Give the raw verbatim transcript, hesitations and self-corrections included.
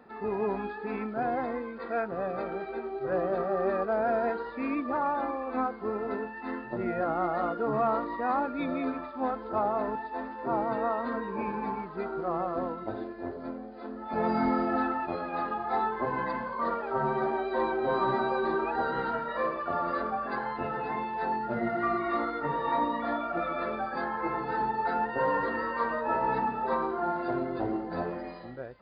Cum stimei vele signora tu, dia du ja liebst was aus am Liese Kraus.